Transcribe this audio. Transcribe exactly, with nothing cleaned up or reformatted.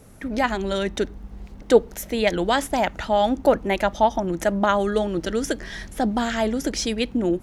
ทุกอย่างเลยจุดจุกเสียดหรือว่าแสบท้องกดในกระเพาะของหนูจะเบาลงหนูจะรู้สึกสบายรู้สึกชีวิตหนู